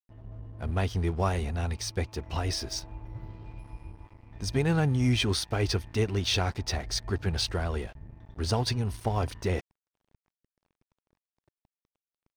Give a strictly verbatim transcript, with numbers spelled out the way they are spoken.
and making their way in unexpected places. There's been an unusual spate of deadly shark attacks gripping Australia, resulting in five deaths.